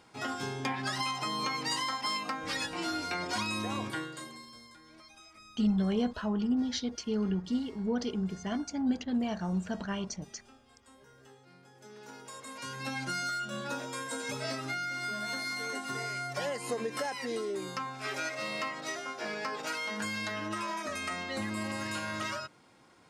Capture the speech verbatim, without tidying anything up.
Die neue paulinische Theologie wurde im gesamten Mittelmeerraum verbreitet.